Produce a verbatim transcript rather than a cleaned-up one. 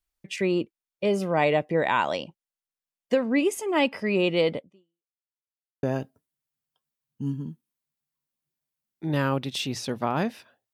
retreat is right up your alley. The reason I created the that mm-hmm. Now, did she survive?